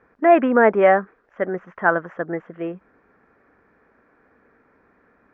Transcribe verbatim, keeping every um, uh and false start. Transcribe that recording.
"Maybe, my dear," said Missus Tulliver submissively.